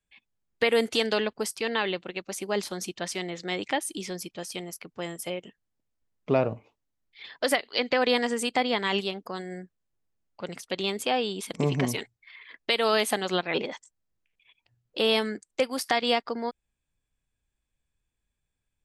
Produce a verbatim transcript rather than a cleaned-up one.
pero entiendo lo cuestionable porque pues igual son situaciones médicas y son situaciones que pueden ser, Claro, o sea, en teoría necesitarían a alguien con, con experiencia y ujú. certificación, pero esa no es la realidad. Em, ¿te gustaría como